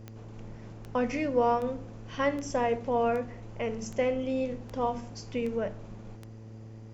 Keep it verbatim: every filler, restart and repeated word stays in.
Audrey Wong Han Sai Por and Stanley Toft Stewart